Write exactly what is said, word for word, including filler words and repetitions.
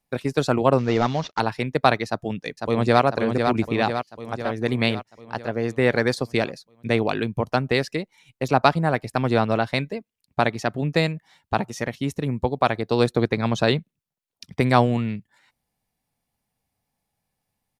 registros al lugar donde llevamos a la gente para que se apunte. O sea, podemos llevarla a través de publicidad, a través del email, a través de redes sociales. Da igual, lo importante es que es la página a la que estamos llevando a la gente para que se apunten, para que se registren y un poco para que todo esto que tengamos ahí tenga un...